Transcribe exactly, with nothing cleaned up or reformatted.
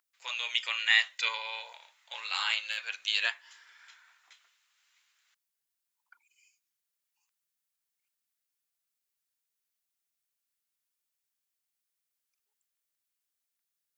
quando mi connetto online, per dire.